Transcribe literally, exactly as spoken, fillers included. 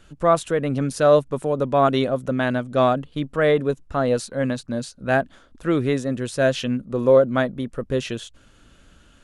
Prostrating himself before the body of the man of God, he prayed with pious earnestness that, through his intercession, the Lord might be propitious.